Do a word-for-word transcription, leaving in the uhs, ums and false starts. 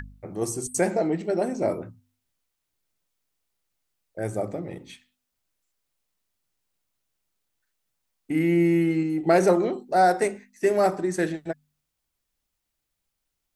Você certamente vai dar risada. Exatamente. E mais algum? Ah, tem, tem uma atriz, Regina